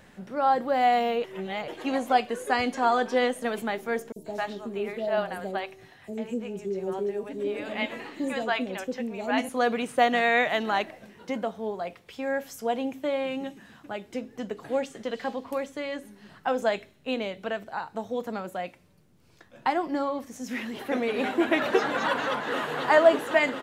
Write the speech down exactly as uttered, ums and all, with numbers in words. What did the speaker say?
Broadway. And he was like the Scientologist, and it was my first professional theater show, and I was like, anything you do, I'll do it with you. And he was like, you know, took me right to Celebrity Center and like did the whole like pure sweating thing, like did, did the course, did a couple courses. I was like in it, but uh, the whole time I was like, I don't know if this is really for me. I like spent